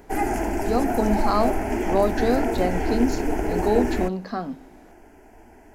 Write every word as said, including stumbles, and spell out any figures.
Yong Pung How, Roger Jenkins and Goh Choon Kang.